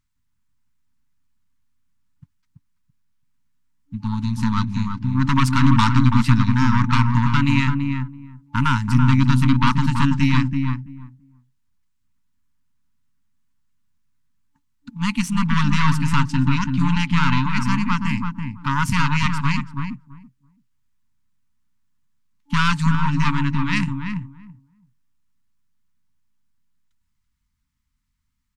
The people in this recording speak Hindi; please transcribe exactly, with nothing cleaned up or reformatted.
दो दिन से बात की, तुम्हें तो बस खाली बातों के पीछे लगना है और काम तो होता नहीं है, है ना। जिंदगी तो सिर्फ बातों से चलती है। मैं किसने बोल दिया उसके साथ चल रही है, क्यों लेके आ रहे हो ये सारी बातें, कहाँ से आ गई एक्स भाई? क्या झूठ बोल दिया मैंने तुम्हें?